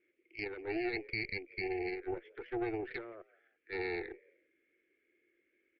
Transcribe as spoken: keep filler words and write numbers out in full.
y en la medida en que, en que la situación denunciada eh,